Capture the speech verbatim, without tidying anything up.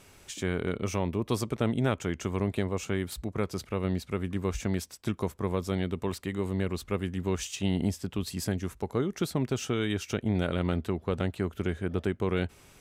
rządu, to zapytam inaczej. Czy warunkiem waszej współpracy z Prawem i Sprawiedliwością jest tylko wprowadzenie do polskiego wymiaru sprawiedliwości instytucji sędziów pokoju, czy są też jeszcze inne elementy układanki, o których do tej pory